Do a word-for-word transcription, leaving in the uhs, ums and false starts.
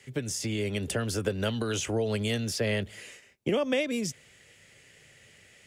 we've been seeing in terms of the numbers rolling in saying, you know what, maybe